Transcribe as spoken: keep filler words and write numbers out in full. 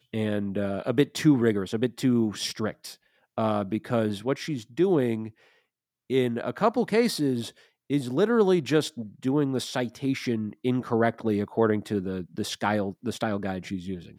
and uh, a bit too rigorous, a bit too strict, uh, because what she's doing in a couple cases is literally just doing the citation incorrectly according to the the style the style guide she's using.